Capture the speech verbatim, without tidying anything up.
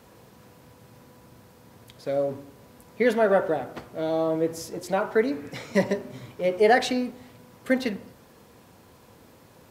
So here's my rep wrap. Um, it's, it's not pretty. it, it actually printed